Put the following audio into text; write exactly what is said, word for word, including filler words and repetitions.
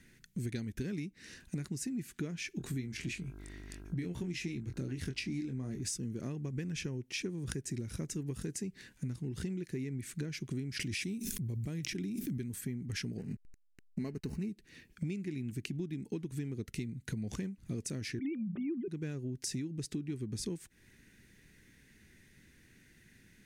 וגם את רלי, אנחנו עושים מפגש עוקבים שלישי. ביום חמישי, בתאריך התשיעי למאי עשרים וארבע, בין השעות שבע וחצי ל-אחת עשרה וחצי, אנחנו הולכים לקיים מפגש עוקבים שלישי בבית שלי בנופים בשומרון. מה בתוכנית? מינגלין וכיבוד עם עוד עוקבים מרתקים כמוכם, הרצאה שלי לגבי הערוץ, ציור בסטודיו ובסוף